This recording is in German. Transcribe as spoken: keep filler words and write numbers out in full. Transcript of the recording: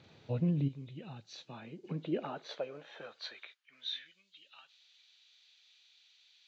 Im Norden liegen die A zwei und die A zweiundvierzig, im Süden die A